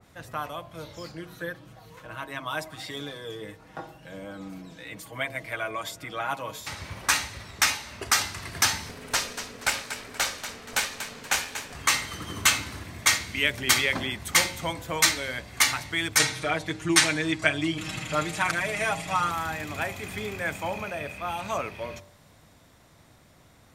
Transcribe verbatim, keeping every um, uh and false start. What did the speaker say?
Jeg starter op på et nyt sæt. Han har det her meget specielle øh, øh, instrument, han kalder Los Stilados. Virkelig, virkelig tung, tung, tung. Øh, har spillet på de største klubber nede i Berlin. Så vi tager af her fra en rigtig fin øh, formiddag fra Holborg.